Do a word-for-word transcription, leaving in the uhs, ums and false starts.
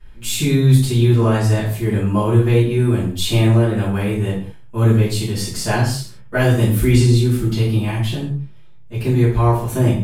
choose to utilize that fear to motivate you and channel it in a way that motivates you to success rather than freezes you from taking action, it can be a powerful thing.